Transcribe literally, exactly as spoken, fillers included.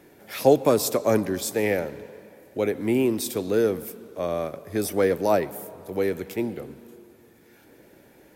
Help us to understand what it means to live uh, his way of life, the way of the kingdom.